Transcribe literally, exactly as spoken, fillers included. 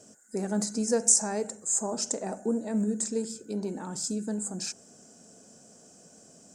Während dieser Zeit forschte er unermüdlich in den Archiven von